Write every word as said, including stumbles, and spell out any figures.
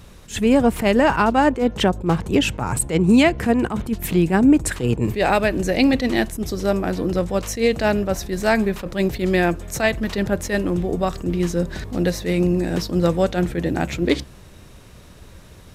Schwere Fälle, aber der Job macht ihr Spaß, denn hier können auch die Pfleger mitreden. Wir arbeiten sehr eng mit den Ärzten zusammen, also unser Wort zählt dann, was wir sagen. Wir verbringen viel mehr Zeit mit den Patienten und beobachten diese und deswegen ist unser Wort dann für den Arzt schon wichtig.